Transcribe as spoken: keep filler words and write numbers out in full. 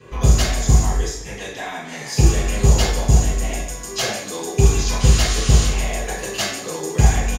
A stash on my wrist and the diamonds. See that nigga over on that Django. Bullies jumping like the fucking head like a Kango. Riding